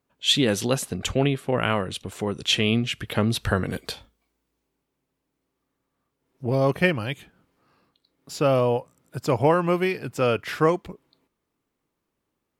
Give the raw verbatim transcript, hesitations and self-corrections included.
She has less than twenty-four hours before the change becomes permanent. Well, okay, Mike. So, it's a horror movie. It's a trope